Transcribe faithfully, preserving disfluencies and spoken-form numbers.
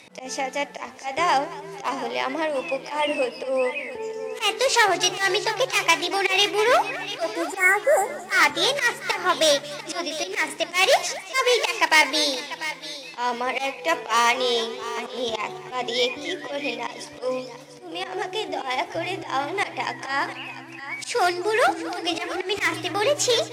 পঞ্চাশ হাজার টাকা দাও, তাহলে আমার উপকার হতো। এত সহজে তো আমি তোকে টাকা দিব না রে বুড়ো। তোকে যা আগে পা দিয়ে নাচতে হবে। যদি তুই নাচতে পারিস তবেই টাকা পাবি। আমার একটা পা নেই, আমি এক পা দিয়ে কি করে নাচবো? তুমি আমাকে দয়া করে দাও না টাকা। শোন বুড়ো, তোকে যখন আমি নাচতে বলেছি